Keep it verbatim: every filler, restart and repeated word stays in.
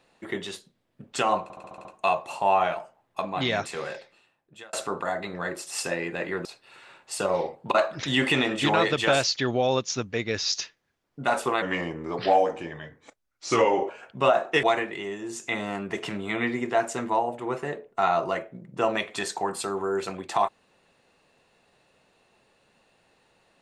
you could just dump a pile of money yeah. into it just for bragging rights to say that you're so, but you can enjoy you're not it the just, best, your wallet's the biggest. That's what I mean, the wallet gaming. So, but it, what it is and the community that's involved with it, uh, like they'll make Discord servers and we talk